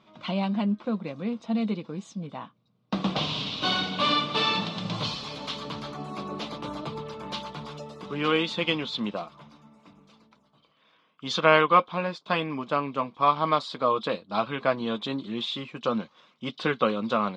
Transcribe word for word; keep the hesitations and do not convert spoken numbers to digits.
다양한 프로그램을 전해드리고 있습니다. 브이오에이 세계뉴스입니다. 이스라엘과 팔레스타인 무장정파 하마스가 어제 나흘간 이어진 일시 휴전을 이틀 더 연장한